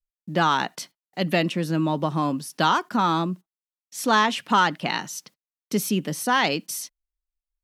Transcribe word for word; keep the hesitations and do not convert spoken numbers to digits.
dot adventures in mobile homes dot com slash podcast to see the sites